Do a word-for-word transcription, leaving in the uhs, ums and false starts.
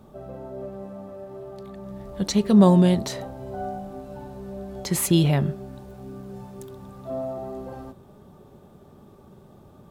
Now take a moment to see him.